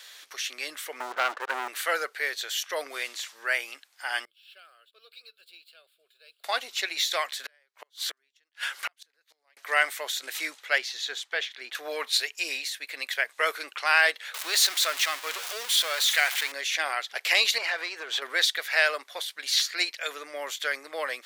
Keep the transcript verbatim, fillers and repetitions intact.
pushing in from the Atlantic, bringing further periods of strong winds, rain and showers. We're looking at the detail for today. Quite a chilly start today across the region, perhaps a little like ground frost in a few places, especially towards the east. We can expect broken cloud with some sunshine, but also a scattering of showers. Occasionally heavy, there's a risk of hail and possibly sleet over the moors during the morning.